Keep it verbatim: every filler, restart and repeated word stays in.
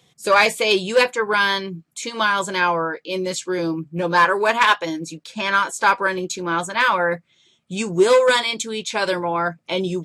So I say you have to run two miles an hour in this room no matter what happens. You cannot stop running two miles an hour. You will run into each other more, and you